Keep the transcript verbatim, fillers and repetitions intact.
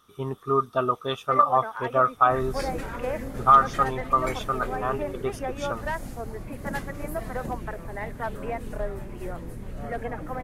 include the location of header files, version information, and a description.